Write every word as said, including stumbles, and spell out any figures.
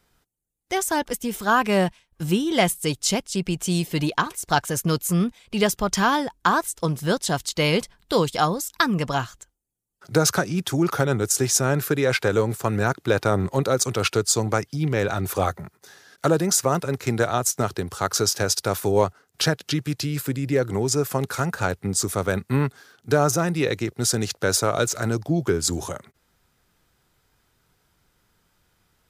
Deshalb ist die Frage, wie lässt sich ChatGPT für die Arztpraxis nutzen, die das Portal Arzt und Wirtschaft stellt, durchaus angebracht. Das K I-Tool könne nützlich sein für die Erstellung von Merkblättern und als Unterstützung bei E-Mail-Anfragen. Allerdings warnt ein Kinderarzt nach dem Praxistest davor, ChatGPT für die Diagnose von Krankheiten zu verwenden, da seien die Ergebnisse nicht besser als eine Google-Suche.